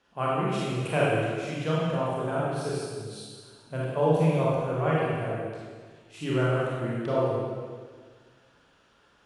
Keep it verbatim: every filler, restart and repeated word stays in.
On reaching the carriage, she jumped off without assistance, and vaulting up the riding habit, she ran up to greet Dolly.